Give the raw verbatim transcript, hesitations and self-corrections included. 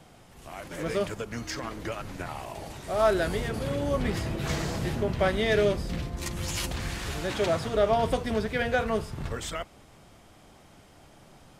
I'm heading to the neutron gun now. Ah, la mía, uh, mis, mis compañeros. Nos han hecho basura. Vamos, Optimus, hay que vengarnos.